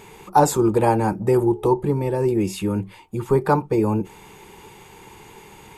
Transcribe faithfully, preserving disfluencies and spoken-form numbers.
Azulgrana debutó Primera División y fue campeón.